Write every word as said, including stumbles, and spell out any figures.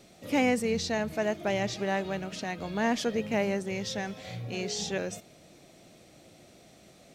Helyezésem, fedettpályás világbajnokságon második helyezésem, és